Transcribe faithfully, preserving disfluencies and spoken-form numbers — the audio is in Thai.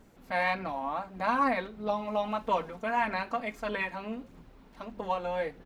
แฟนหรอได้ลองลองมาตรวจดูก็ได้นะก็เอ็กซเรย์ทั้งทั้งตัวเลย